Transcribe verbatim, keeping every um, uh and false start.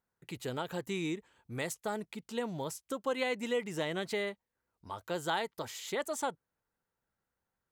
किचनाखातीर मेस्तान कितले मस्त पर्याय दिले डिझायनाचे! म्हाका जाय तश्शेच आसात.